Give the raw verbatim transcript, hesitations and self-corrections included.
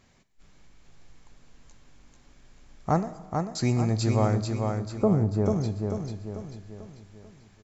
она, она, сыне надевают, что мне делать?